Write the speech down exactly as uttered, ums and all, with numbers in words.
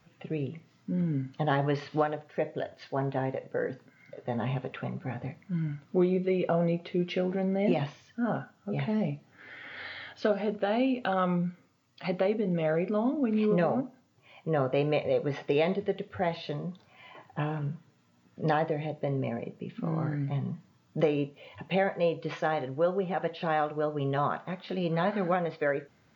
Three. Mm. And I was one of triplets. One died at birth. Then I have a twin brother. Mm. Were you the only two children then? Yes. Ah, okay. Yes. So had they um, had they been married long when you were no. born? No, they met, it was the end of the Depression. Um, neither had been married before, mm. and they apparently decided, will we have a child, will we not? Actually, neither one is very